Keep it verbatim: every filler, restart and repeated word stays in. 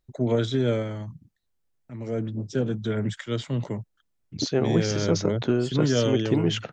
encouragé à, à me réhabiliter à l'aide de la musculation, quoi. C'est, Mais oui, c'est ça, euh, ça ouais. te, Sinon, ça il y a, stimule il y a, tes muscles.